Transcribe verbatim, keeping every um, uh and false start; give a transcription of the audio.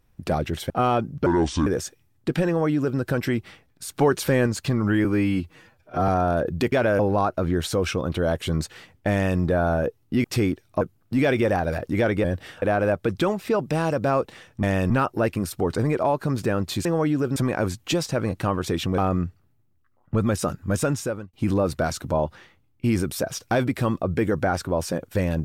Dodgers fan. Uh, but I'll say this. Depending on where you live in the country, sports fans can really uh, dig out a lot of your social interactions, and uh, you take you got to get out of that. You got to get out of that, but don't feel bad about and not liking sports. I think it all comes down to depending on where you live in something. I was just having a conversation with um with my son. My son's seven. He loves basketball. He's obsessed. I've become a bigger basketball fan